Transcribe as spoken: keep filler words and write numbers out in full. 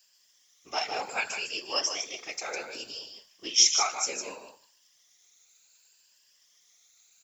By no country was the Equatorial Guinea, which got zero.